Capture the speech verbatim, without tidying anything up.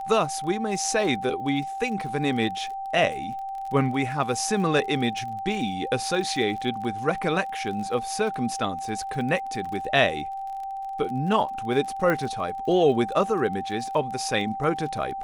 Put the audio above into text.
Thus, we may say that we think of an image A when we have a similar image B associated with recollections of circumstances connected with A, but not with its prototype or with other images of the same prototype.